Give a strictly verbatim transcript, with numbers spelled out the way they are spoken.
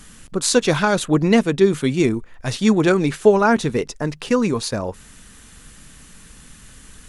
But such a house would never do for you, as you would only fall out of it and kill yourself.